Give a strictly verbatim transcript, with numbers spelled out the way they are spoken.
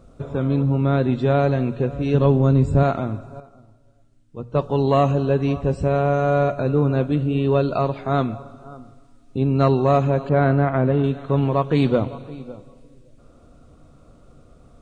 منهما رجالا كثيرا ونساء واتقوا الله الذي تساءلون به والأرحام إن الله كان عليكم رقيبا